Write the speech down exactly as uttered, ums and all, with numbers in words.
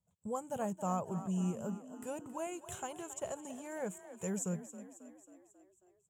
one that I thought would be a good way kind of to end the year if there's a